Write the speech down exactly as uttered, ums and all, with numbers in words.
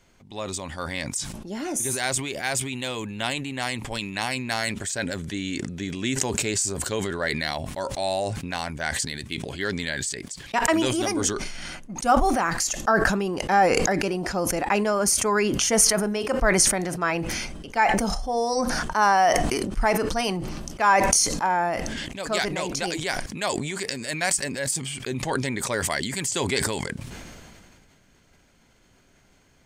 blood is on her hands. Yes. Because as we as we know, ninety-nine point nine nine percent of the, the lethal cases of COVID right now are all non-vaccinated people here in the United States. Yeah, I mean, those even numbers are double vaxxed are coming, uh, are getting COVID. I know a story just of a makeup artist friend of mine. Got the whole uh, private plane got uh, no, COVID nineteen. Yeah, no, no, yeah, no, you can, and that's and that's an important thing to clarify. You can still get COVID.